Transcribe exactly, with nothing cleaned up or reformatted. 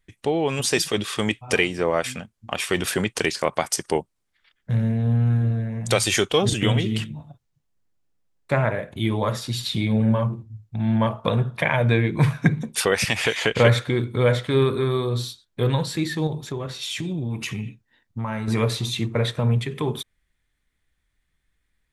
Pô, não sei se foi do filme três, eu acho, né? Acho que foi do filme três que ela participou. Tu Hum, assistiu todos, John Wick? entendi. Cara, eu assisti uma, uma pancada, viu? Foi. Eu acho que, eu acho que eu, eu, eu não sei se eu, se eu assisti o último, mas eu assisti praticamente todos.